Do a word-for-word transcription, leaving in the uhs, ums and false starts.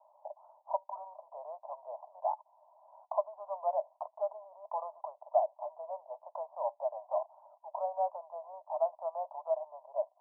섣부른 기대를 경계했습니다. 커비 조정관은 극적인 일이 벌어지고 있지만 전쟁은 예측할 수 없다면서 우크라이나 전쟁이 전환점에 도달했는지는